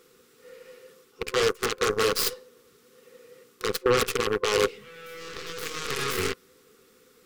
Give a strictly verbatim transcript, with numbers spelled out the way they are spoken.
I'll try to tap our wrists. Thanks for watching, everybody.